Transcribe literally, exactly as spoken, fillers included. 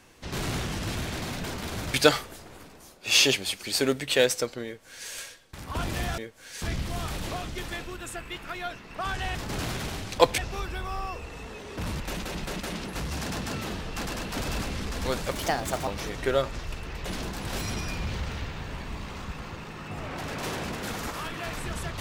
Putain. Chier, je me suis pris le seul obus qui reste un peu mieux. mieux. Oh putain. Oh putain, ça prend. Je suis que là.